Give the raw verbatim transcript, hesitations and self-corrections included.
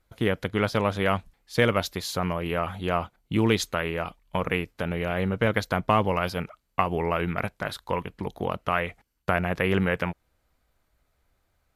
takia, että kyllä sellaisia selvästi sanoja ja julistajia on riittänyt ja ei me pelkästään Paavolaisen avulla ymmärrettäisi kolmekymmentälukua tai, tai näitä ilmiöitä.